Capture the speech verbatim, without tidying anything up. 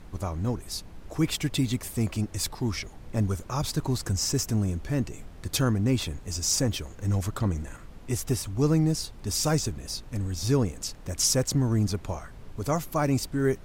without notice. Quick strategic thinking is crucial, and with obstacles consistently impending, determination is essential in overcoming them. It's this willingness, decisiveness, and resilience that sets Marines apart. With our fighting spirit,